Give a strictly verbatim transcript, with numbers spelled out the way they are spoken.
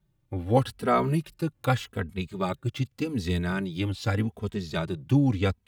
وۄٹھ ترٛاونٕکۍ تہٕ کَش کڑنٕکۍ واقعہٕ چھِ تِم زینان یِم ساروِی کھۄتہٕ زیادٕ دوٗر یا